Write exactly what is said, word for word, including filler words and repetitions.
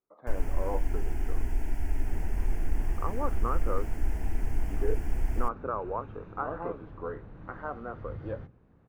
ten are all streaming shows. I watched Narcos. You did? No, I said I'll watch it. Narcos I have, is great. I have Netflix. Yeah.